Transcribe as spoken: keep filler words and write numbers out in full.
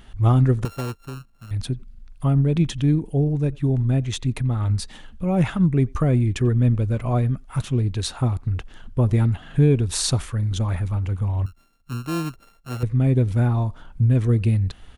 Commander of the faithful, I answered, I am ready to do all that your majesty commands, but I humbly pray you to remember that I am utterly disheartened by the unheard-of sufferings I have undergone. Indeed, I have made a vow never again